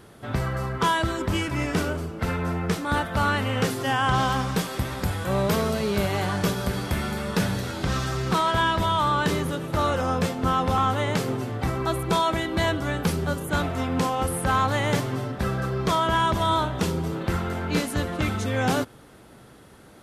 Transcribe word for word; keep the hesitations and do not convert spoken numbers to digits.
I will give you my finest hour. Oh yeah. All I want is a photo in my wallet, a small remembrance of something more solid. All I want is a picture of